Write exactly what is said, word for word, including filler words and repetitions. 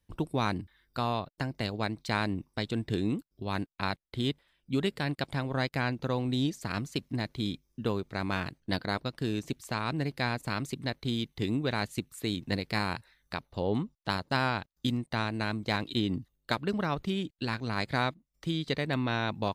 ทุกวันก็ตั้งแต่วันจันทร์ไปจนถึงวันอาทิตย์อยู่ด้วยกันกับทางรายการตรงนี้สามสิบนาทีโดยประมาณนะครับก็คือ สิบสามนาฬิกาสามสิบนาทีถึงเวลา สิบสี่นาฬิกากับผมตาตาอินตานามยางอินกับเรื่องราวที่หลากหลายครับที่จะได้นำมาบอก